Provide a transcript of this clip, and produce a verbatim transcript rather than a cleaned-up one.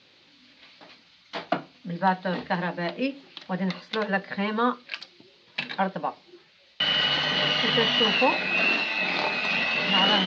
بالباتور الكهربائي وغادي نحصلوا على كريمه رطبه. كيف تشوفوا